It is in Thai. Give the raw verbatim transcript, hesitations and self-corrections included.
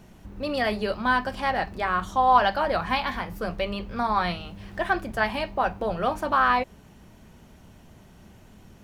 ไม่มีอะไรเยอะมากก็แค่แบบยาข้อแล้วก็เดี๋ยวให้อาหารเสริมไปนิดหน่อยก็ทำจิตใจให้ปลอดโปร่งโล่งสบาย